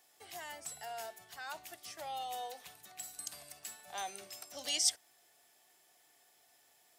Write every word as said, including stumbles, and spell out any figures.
It has a Paw Patrol um, police